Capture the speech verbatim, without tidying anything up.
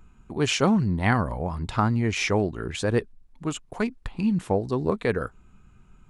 It was so narrow on Tanya's shoulders that it was quite painful to look at her.